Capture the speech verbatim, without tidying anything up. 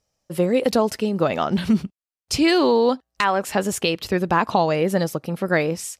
Very adult game going on. Two, Alex has escaped through the back hallways and is looking for Grace.